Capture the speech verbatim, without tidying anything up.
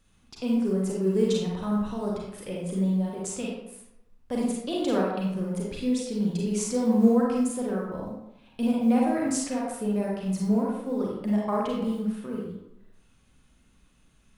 influence of religion upon politics is in the United States, but its indirect influence appears to me to be still more considerable, and it never instructs the Americans more fully in the art of being free.